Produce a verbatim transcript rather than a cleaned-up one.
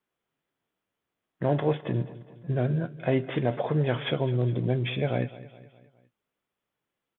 L'androsténone a été la première phéromone de mammifère à être